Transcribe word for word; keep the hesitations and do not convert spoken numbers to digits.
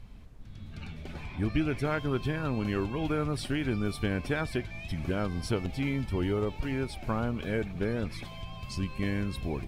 You'll be the talk of the town when you roll down the street in this fantastic two thousand seventeen Toyota Prius Prime Advanced. Sleek and sporty.